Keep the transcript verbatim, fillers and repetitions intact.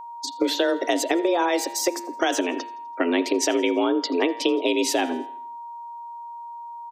who served as M B I's sixth president from nineteen seventy-one to nineteen eighty-seven.